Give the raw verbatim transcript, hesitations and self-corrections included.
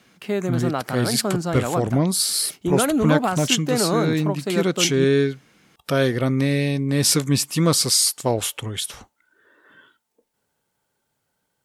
되면서 на타나는 현상이라고 한다. 인간의 눈으로 봤을 때는 초록색이었던 тая игра не, не е съвместима с това устройство.